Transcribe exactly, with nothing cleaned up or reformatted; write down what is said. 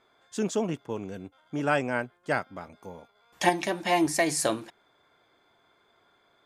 ซึ่งทรงฤทธิ์ผลเงินมีรายงานจากบางกอกท่านคำแพงไส้สม